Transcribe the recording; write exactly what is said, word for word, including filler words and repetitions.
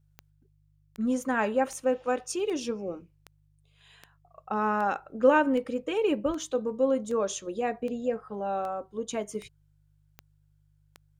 Не знаю, я в своей квартире живу. А, главный критерий был, чтобы было дешево. Я переехала, получается, в